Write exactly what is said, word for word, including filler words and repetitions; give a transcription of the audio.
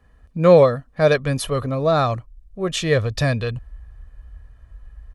Nor, had it been spoken aloud, would she have attended.